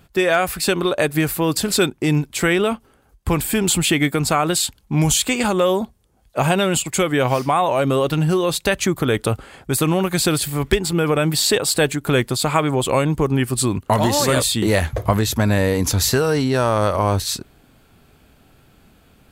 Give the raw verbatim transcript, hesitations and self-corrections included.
det er for eksempel, at vi har fået tilsendt en trailer på en film, som Cheikh González måske har lavet. Og han er en instruktør, vi har holdt meget øje med, og den hedder Statue Collector. Hvis der er nogen, der kan sætte sig i forbindelse med, hvordan vi ser Statue Collector, så har vi vores øjne på den lige for tiden. Og hvis, oh, ja. Ja, og hvis man er interesseret i at... at